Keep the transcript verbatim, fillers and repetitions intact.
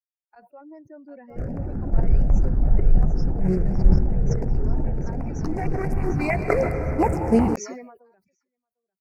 Actualmente Honduras es el único país que opera sus países cinematográficos.